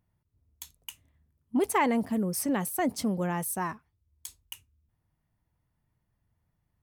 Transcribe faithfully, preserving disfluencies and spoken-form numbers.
Mutanen Kano suna son cin gurasa.